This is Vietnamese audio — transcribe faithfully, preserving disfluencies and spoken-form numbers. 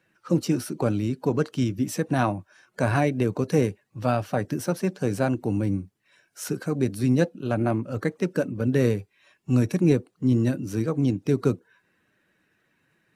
không chịu sự quản lý của bất kỳ vị sếp nào. Cả hai đều có thể và phải tự sắp xếp thời gian của mình. Sự khác biệt duy nhất là nằm ở cách tiếp cận vấn đề. Người thất nghiệp nhìn nhận dưới góc nhìn tiêu cực,